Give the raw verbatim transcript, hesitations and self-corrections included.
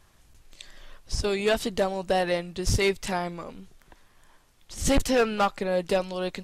So you have to download that in to save time. Um, to save time, I'm not gonna download it